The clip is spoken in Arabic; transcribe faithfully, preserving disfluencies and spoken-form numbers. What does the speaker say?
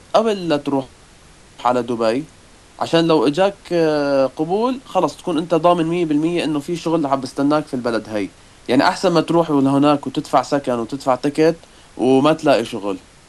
قبل لا تروح على دبي، عشان لو اجاك قبول خلص تكون انت ضامن مية بالمية انه في شغل عم بستناك في البلد هاي. يعني احسن ما تروح لهناك وتدفع سكن وتدفع تكت وما تلاقي شغل.